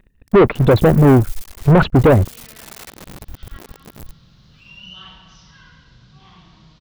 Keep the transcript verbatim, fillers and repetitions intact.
Look, he does not move. He must be dead.